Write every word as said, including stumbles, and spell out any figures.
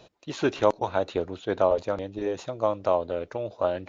第四条过海铁路隧道将连接香港岛的中环